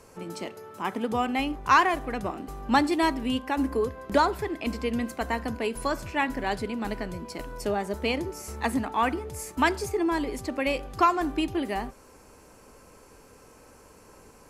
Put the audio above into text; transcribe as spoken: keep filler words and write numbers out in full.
దించారు. పాటలు బాగున్నాయి, ఆర్ఆర్ కూడా బాగుంది. మంజునాథ్ వి కందుకూర్ డాల్ఫిన్ ఎంటర్టైన్మెంట్స్ పతాకంపై ఫస్ట్ ర్యాంక్ రాజుని మనకు అందించారు. So as a parents, as an audience, మంచి సినిమాలు ఇష్టపడే కామన్ పీపుల్ గా